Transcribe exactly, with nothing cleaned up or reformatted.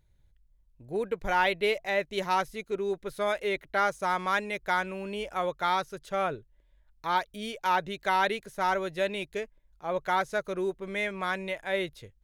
Good Friday ऐतिहासिक रूपसँ एकटा सामान्य कानूनी अवकाश छल आ ई आधिकारिक सार्वजनिक अवकाशक रूपमे मान्य अछि।